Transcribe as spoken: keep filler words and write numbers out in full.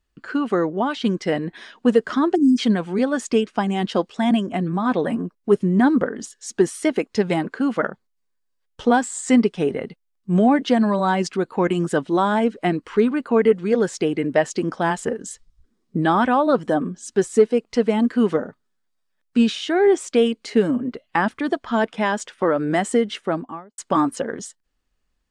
Vancouver, Washington, with a combination of real estate financial planning and modeling with numbers specific to Vancouver, plus syndicated, more generalized recordings of live and pre-recorded real estate investing classes, not all of them specific to Vancouver. Be sure to stay tuned after the podcast for a message from our sponsors.